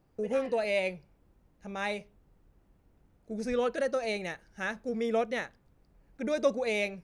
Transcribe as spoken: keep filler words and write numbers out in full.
กูพึ่งตัวเองทำไมกูซื้อรถก็ได้ตัวเองเนี่ยฮะกูมีรถเนี่ยก็ด้วยตัวกูเอง